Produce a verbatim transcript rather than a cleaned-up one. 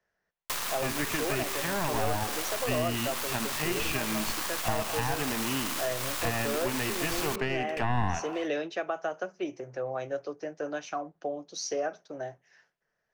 is because they parallel the temptations of Adam and Eve. And when they disobeyed God, semelhante à batata frita. Então, ainda estou tentando achar um ponto certo, né?